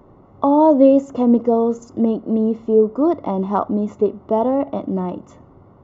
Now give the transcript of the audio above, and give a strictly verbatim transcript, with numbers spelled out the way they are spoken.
All these chemicals make me feel good and help me sleep better at night.